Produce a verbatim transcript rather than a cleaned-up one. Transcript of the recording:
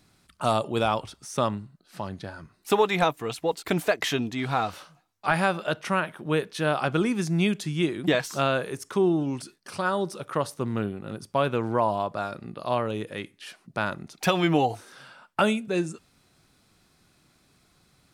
uh, without some fine jam. So what do you have for us? What confection do you have? I have a track which uh, I believe is new to you. Yes. Uh, it's called Clouds Across the Moon, and it's by the R A band, R A H band. Tell me more. I mean, there's...